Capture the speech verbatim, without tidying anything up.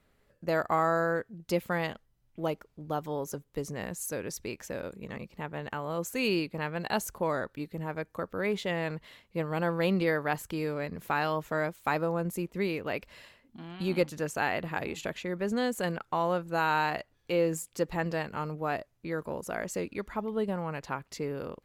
there are different like levels of business, so to speak. So, you know, you can have an L L C, you can have an S corp, you can have a corporation, you can run a reindeer rescue and file for a five oh one c three. Like mm. you get to decide how you structure your business, and all of that is dependent on what your goals are. So you're probably going to want to talk to